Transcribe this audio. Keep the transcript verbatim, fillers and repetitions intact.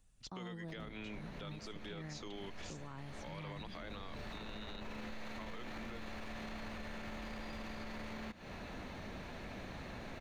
Burger gegangen, dann sind wir zu, oh, da war noch einer, oh, irgendeine